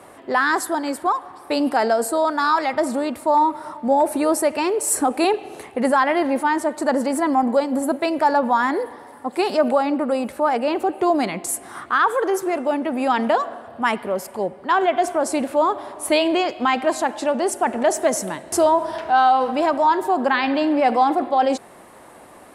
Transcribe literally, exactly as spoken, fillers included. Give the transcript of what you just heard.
Last one is for pink color. So now let us do it for more few seconds. Okay, it is already refined structure, that is the reason I am not going. This is the pink color one. Okay, you are going to do it for again for two minutes. After this we are going to view under microscope. Now let us proceed for seeing the microstructure of this particular specimen. So uh, we have gone for grinding, we have gone for polish.